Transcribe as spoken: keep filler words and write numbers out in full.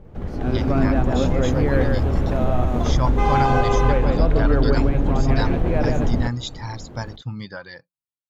Getting that push right here. شاهکارمون نشونه بده در واقع پرسیدم از دیدنش ترس براتون میداره